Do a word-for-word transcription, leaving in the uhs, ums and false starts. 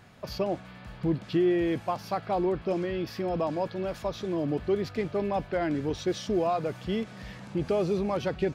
Porque passar calor também em cima da moto não é fácil não. O motor esquentando na perna e você suado aqui. Então às vezes uma jaqueta